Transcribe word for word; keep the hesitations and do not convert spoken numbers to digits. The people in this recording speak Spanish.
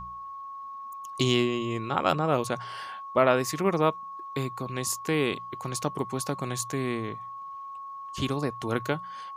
Y nada, nada, o sea, para decir verdad, eh, con este, con esta propuesta, con este giro de tuerca,